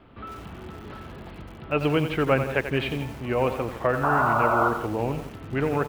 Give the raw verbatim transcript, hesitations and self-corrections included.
As a wind turbine technician, you always have a partner and you never work alone. We don't work